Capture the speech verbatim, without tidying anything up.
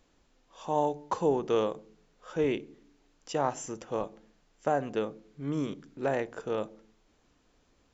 好口的黑加斯特 van der 米莱克